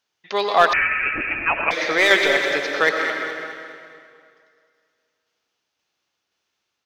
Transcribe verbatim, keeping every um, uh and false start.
Liberal arts a career-directed curriculum.